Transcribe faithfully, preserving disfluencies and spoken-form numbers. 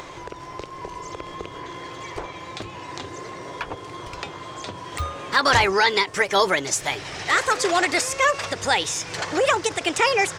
How about I run that prick over in this thing? I thought you wanted to scout the place. We don't get the containers,